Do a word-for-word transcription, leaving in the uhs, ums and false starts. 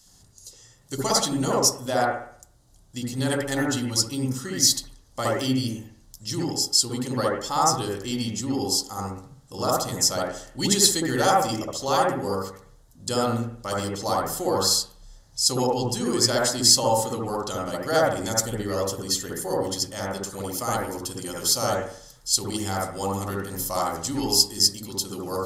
The question notes that the kinetic energy was increased by eighty joules. So we can write positive eighty joules on the left-hand side. We just figured out the applied work done by the applied force. So what we'll do is actually solve for the work done by gravity, and that's going to be relatively straightforward. We just add the twenty-five over to the other side. So we have one hundred five joules is equal to the work